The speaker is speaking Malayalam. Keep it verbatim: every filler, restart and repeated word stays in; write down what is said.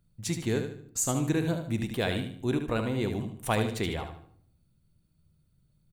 ജിക്ക് സംഗ്രഹ വിധിക്കായി ഒരു പ്രമേയവും ഫയൽ ചെയ്യാം.